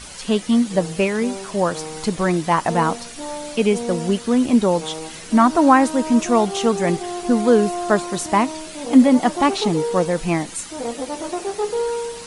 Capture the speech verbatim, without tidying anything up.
taking the very course to bring that about. It is the weakly indulged, not the wisely controlled children who lose first respect and then affection for their parents.